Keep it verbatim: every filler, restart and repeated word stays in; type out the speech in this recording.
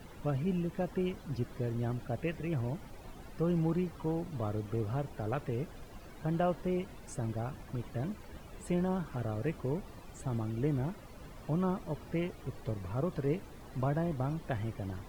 ᱯᱟᱹᱦᱤᱞ ᱞᱮᱠᱟᱛᱮ ᱡᱤᱛᱠᱟᱹᱨ ᱧᱟᱢ ᱠᱟᱛᱮᱫ ᱨᱮᱦᱚᱸ ᱛᱳᱭᱢᱩᱨᱤ ᱠᱚ ᱵᱟᱹᱨᱩᱫᱽ ᱵᱮᱣᱦᱟᱨ ᱛᱟᱞᱟᱛᱮ ᱠᱷᱟᱱᱰᱟᱣᱛᱮ ᱥᱟᱸᱜᱟ ᱢᱤᱫᱴᱟᱝ ᱥᱮᱬᱟ ᱦᱟᱨᱟᱣ ᱨᱮᱠᱚ ᱥᱟᱢᱟᱝ ᱞᱮᱱᱟ᱾ ᱚᱱᱟ ᱚᱠᱛᱮ ᱩᱛᱛᱚᱨ ᱵᱷᱟᱨᱚᱛ ᱨᱮ ᱵᱟᱰᱟᱭ ᱵᱟᱝ ᱛᱟᱦᱮᱸ ᱠᱟᱱᱟ